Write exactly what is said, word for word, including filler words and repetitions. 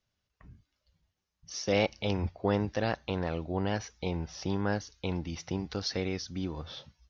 Se encuentra en algunas enzimas en distintos seres vivos.